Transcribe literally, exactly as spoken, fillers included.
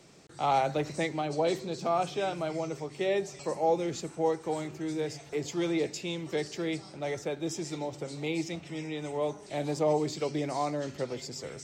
Uh, I'd like to thank my wife, Natasha, and my wonderful kids for all their support going through this. It's really a team victory. And like I said, this is the most amazing community in the world. And as always, it'll be an honor and privilege to serve.